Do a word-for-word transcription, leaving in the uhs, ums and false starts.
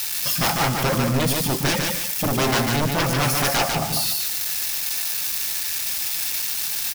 entorn més proper trobem exemples destacats.